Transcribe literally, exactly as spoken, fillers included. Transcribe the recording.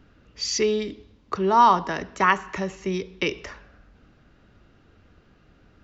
She could just see it.